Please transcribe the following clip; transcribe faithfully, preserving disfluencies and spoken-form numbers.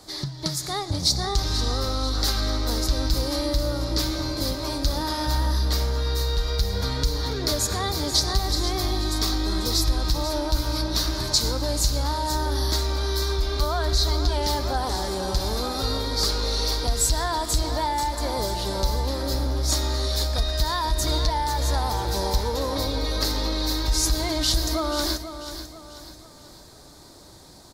Бесконечно поступил ты меня. Бесконечна жизнь, но лишь с тобой хочу быть я. Больше не боюсь, я за тебя держусь. Когда тебя зову, слышу твой